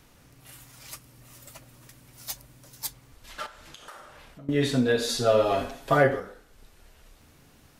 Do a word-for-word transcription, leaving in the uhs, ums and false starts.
I'm using this uh, fiber